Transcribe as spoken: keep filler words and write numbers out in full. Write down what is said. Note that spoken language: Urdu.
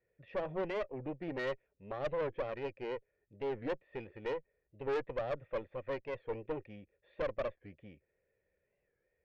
شاہوں نے اڈوپی میں مادھواچاریہ کے دیویت سلسلے دویتواد فلسفے کے سنتوں کی سرپرستی کی۔